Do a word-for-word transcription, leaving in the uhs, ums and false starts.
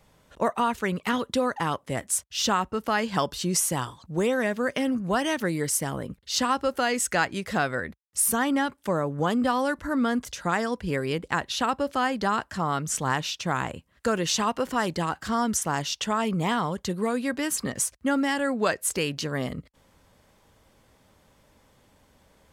or offering outdoor outfits, Shopify helps you sell. Wherever and whatever you're selling, Shopify's got you covered. Sign up for a one dollar per month trial period at shopify.com slash try. Go to shopify.com slash try now to grow your business, no matter what stage you're in.